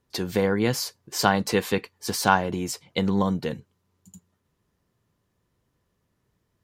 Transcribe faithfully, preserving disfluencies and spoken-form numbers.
to various scientific societies in London.